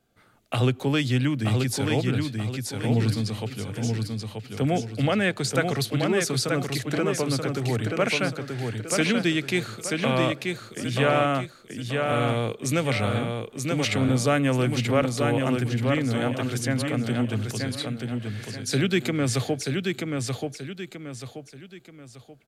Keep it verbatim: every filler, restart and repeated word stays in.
Але коли є люди, які це роблять, люди, які це роблять, можуть цим захоплювати, можуть цим захоплювати. Тому у мене якось так розподілилося все на таких три, напевно, категорії. Перше, це люди, яких, це люди, яких я, я зневажаю, тому що вони зайняли відверто антибіблійну і антихристиянську антилюдяну позицію. Це люди, якими я захоплюю, люди, якими я захоплюю, люди, якими я захоплюю, люди, якими я захоплюю.